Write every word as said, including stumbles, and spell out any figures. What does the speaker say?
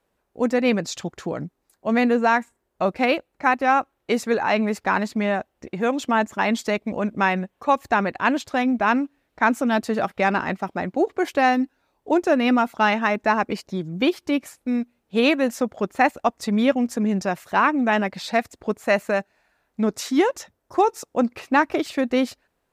Unternehmensstrukturen. Und wenn du sagst, okay, Katja, ich will eigentlich gar nicht mehr Hirnschmalz reinstecken und meinen Kopf damit anstrengen, dann kannst du natürlich auch gerne einfach mein Buch bestellen. Unternehmerfreiheit, da habe ich die wichtigsten Hebel zur Prozessoptimierung, zum Hinterfragen deiner Geschäftsprozesse notiert, kurz und knackig für dich.